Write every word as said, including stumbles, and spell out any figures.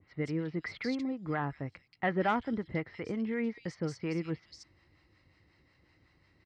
This video is extremely graphic, as it often depicts the injuries associated with